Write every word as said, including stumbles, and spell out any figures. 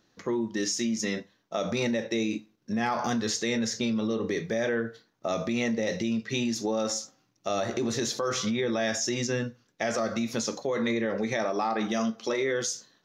improved this season, uh, being that they now understand the scheme a little bit better, uh, being that Dean Pease was, uh, it was his first year last season as our defensive coordinator, and we had a lot of young players